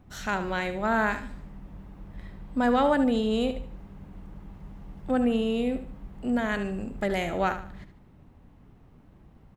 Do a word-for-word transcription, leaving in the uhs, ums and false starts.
ค่ะหมายว่าหมายว่าวันนี้วันนี้นานไปแล้วอะ